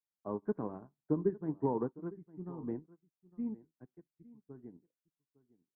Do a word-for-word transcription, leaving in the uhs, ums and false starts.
El català també es va incloure tradicionalment dins aquest tipus de llengua.